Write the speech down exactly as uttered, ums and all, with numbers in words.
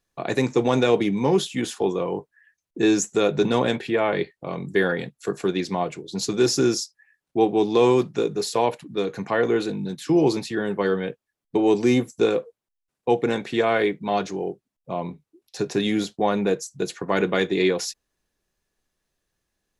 I think the one that will be most useful, though, is the, the no M P I um, variant for, for these modules. And so this is, we'll, we'll load the, the soft, the compilers and the tools into your environment, but we'll leave the OpenMPI module um, to, to use one that's, that's provided by the A L C.